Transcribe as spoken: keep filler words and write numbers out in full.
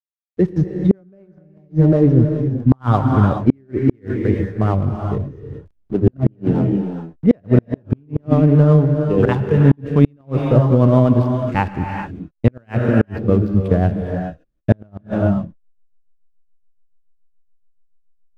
This is, you're amazing, man. You're amazing. Smile, you know, ear to ear, make a smile on his face. With his beanie. Yeah, with his beanie on, you know, rapping in between all the stuff going on, just happy. Interacting with his folks in chat. And, um,